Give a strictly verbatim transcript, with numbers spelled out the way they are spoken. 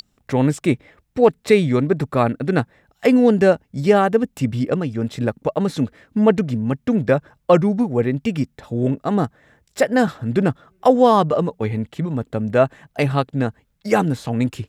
ꯏꯂꯦꯛꯇ꯭ꯔꯣꯅꯤꯛꯁꯀꯤ ꯄꯣꯠ-ꯆꯩ ꯌꯣꯟꯕ ꯗꯨꯀꯥꯟ ꯑꯗꯨꯅ ꯑꯩꯉꯣꯟꯗ ꯌꯥꯗꯕ ꯇꯤ. ꯚꯤ. ꯑꯃ ꯌꯣꯟꯁꯤꯜꯂꯛꯄ ꯑꯃꯁꯨꯡ ꯃꯗꯨꯒꯤ ꯃꯇꯨꯡꯗ ꯑꯔꯨꯕ ꯋꯥꯔꯦꯟꯇꯤꯒꯤ ꯊꯧꯑꯣꯡ ꯑꯃ ꯆꯠꯅꯍꯟꯗꯨꯅ ꯑꯋꯥꯕ ꯑꯃ ꯑꯣꯏꯍꯟꯈꯤꯕ ꯃꯇꯝꯗ ꯑꯩꯍꯥꯛꯅ ꯌꯥꯝꯅ ꯁꯥꯎꯅꯤꯡꯈꯤ ꯫